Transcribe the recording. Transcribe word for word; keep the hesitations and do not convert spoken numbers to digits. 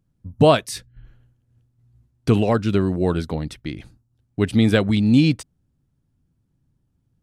but the larger the reward is going to be, which means that we need